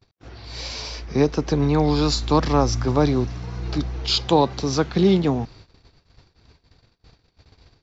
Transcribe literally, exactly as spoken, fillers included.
Это ты мне уже сто раз говорил. Ты что-то заклинил.